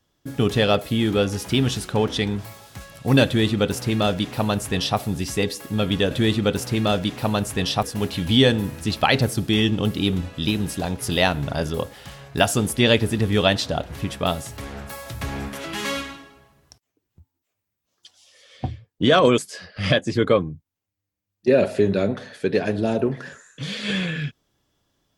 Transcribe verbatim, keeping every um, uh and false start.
Hypnotherapie, über systemisches Coaching und natürlich über das Thema, wie kann man es denn schaffen, sich selbst immer wieder, natürlich über das Thema, wie kann man es denn schaffen, zu motivieren, sich weiterzubilden und eben lebenslang zu lernen. Also lasst uns direkt das Interview reinstarten. Viel Spaß. Ja, Ulrich, herzlich willkommen. Ja, vielen Dank für die Einladung.